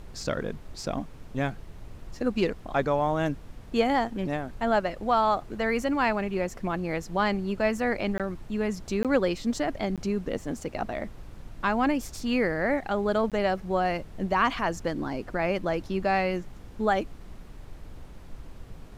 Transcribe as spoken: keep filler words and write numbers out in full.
started. So, yeah. So beautiful. I go all in. Yeah. Yeah. I love it. Well, the reason why I wanted you guys to come on here is, one, you guys are in, you guys do relationship and do business together. I want to hear a little bit of what that has been like, right? Like you guys, like,